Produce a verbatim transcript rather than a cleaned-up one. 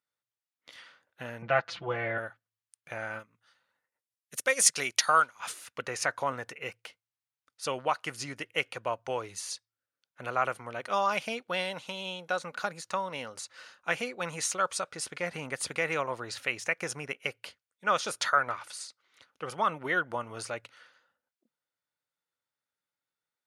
And that's where um, it's basically turn off, but they start calling it the ick. So what gives you the ick about boys? And a lot of them are like, oh, I hate when he doesn't cut his toenails. I hate when he slurps up his spaghetti and gets spaghetti all over his face. That gives me the ick. You know, it's just turn-offs. There was one weird one was like,